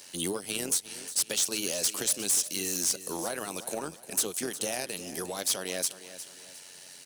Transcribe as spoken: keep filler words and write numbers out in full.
in your hands, especially as Christmas is right around the corner. And so if you're a dad and your wife's already asked,